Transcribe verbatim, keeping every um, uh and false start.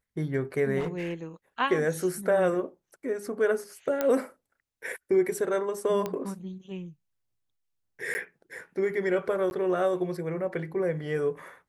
Y yo Un quedé abuelo. quedé Ay, no, asustado, quedé súper asustado. Tuve que cerrar los no, ojos, horrible. tuve que mirar para otro lado como si fuera una película de miedo.